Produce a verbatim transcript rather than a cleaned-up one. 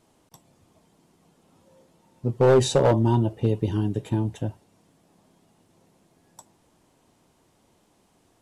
The boy saw a man appear behind the counter.